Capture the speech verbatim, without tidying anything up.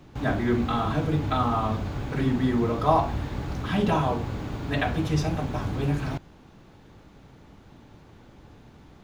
อย่าลืมให้รีวิวแล้วก็ให้ดาวในแอปพลิเคชันต่างๆด้วยนะครับ